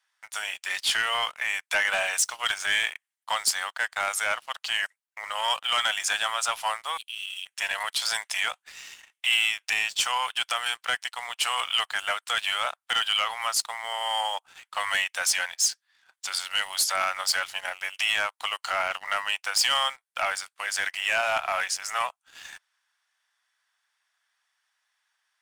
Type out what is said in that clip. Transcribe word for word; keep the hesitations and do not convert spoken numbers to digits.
Anthony, de hecho, eh, te agradezco por ese consejo que acabas de dar porque uno lo analiza ya más a fondo y tiene mucho sentido. Y de hecho, yo también practico mucho lo que es la autoayuda, pero yo lo hago más como con meditaciones. Entonces me gusta, no sé, al final del día colocar una meditación, a veces puede ser guiada, a veces no.